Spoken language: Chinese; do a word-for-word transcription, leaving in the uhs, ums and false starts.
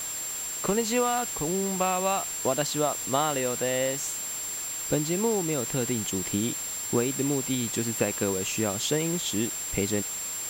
こんにちは、こんばんは，私はマリオです。本节目没有特定主题，唯一的目的就是在各位需要声音时陪着你。